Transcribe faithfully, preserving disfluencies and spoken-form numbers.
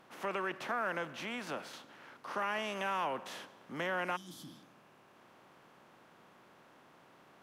for the return of Jesus, crying out, Maranatha.